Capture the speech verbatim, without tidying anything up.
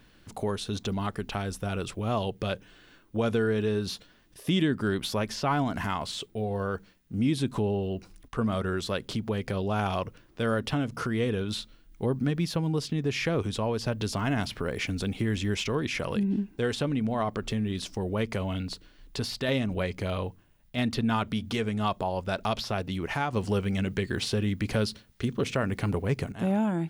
of course, has democratized that as well. But whether it is theater groups like Silent House or musical promoters like Keep Waco Loud, there are a ton of creatives, or maybe someone listening to this show who's always had design aspirations, and here's your story, Shelley. Mm-hmm. There are so many more opportunities for Wacoans to stay in Waco and to not be giving up all of that upside that you would have of living in a bigger city, because people are starting to come to Waco now. They are.